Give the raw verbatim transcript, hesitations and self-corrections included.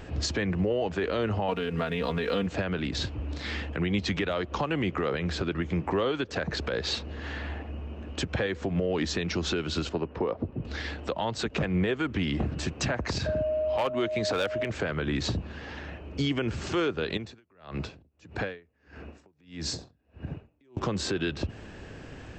spend more of their own hard-earned money on their own families. And we need to get our economy growing so that we can grow the tax base to pay for more essential services for the poor. The answer can never be to tax hardworking South African families even further into the ground to pay for these ill-considered